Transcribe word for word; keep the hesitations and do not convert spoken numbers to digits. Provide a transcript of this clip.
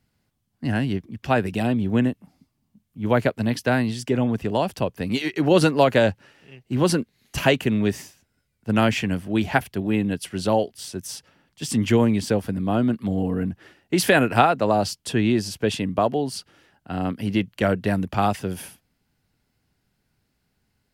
you know, you, you play the game, you win it, you wake up the next day and you just get on with your life type thing. It, it wasn't like a, he wasn't taken with the notion of we have to win, it's results, it's just enjoying yourself in the moment more. And he's found it hard the last two years, especially in bubbles. Um, he did go down the path of